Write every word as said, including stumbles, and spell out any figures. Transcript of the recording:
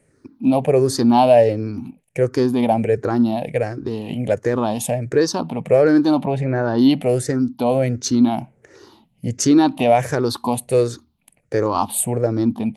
No produce nada en, creo que es de Gran Bretaña, Gran- de Inglaterra esa empresa, pero probablemente no producen nada ahí, producen todo en China. Y China te baja los costos, pero absurdamente.